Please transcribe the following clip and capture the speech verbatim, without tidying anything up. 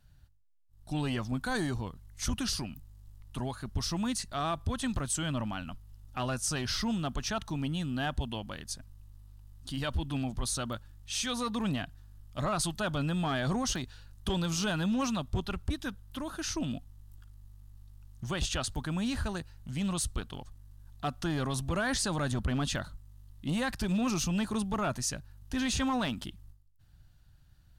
Коли я вмикаю його, чути шум. Трохи пошумить, а потім працює нормально. Але цей шум на початку мені не подобається. Я подумав про себе, що за дурня? Раз у тебе немає грошей, то невже не можна потерпіти трохи шуму? Весь час, поки ми їхали, він розпитував. А ти розбираєшся в радіоприймачах? Як ти можеш у них розбиратися? Ти ж ще маленький.